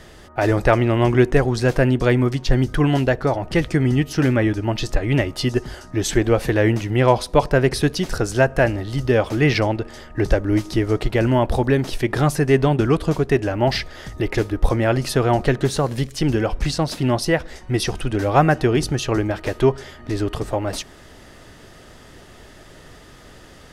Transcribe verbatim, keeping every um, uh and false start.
Allez, on termine en Angleterre où Zlatan Ibrahimovic a mis tout le monde d'accord en quelques minutes sous le maillot de Manchester United. Le Suédois fait la une du Mirror Sport avec ce titre, Zlatan, leader, légende. Le tabloïd qui évoque également un problème qui fait grincer des dents de l'autre côté de la Manche. Les clubs de Premier League seraient en quelque sorte victimes de leur puissance financière, mais surtout de leur amateurisme sur le mercato. Les autres formations